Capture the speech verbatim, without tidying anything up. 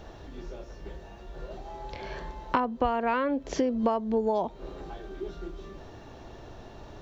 абаранцы бабло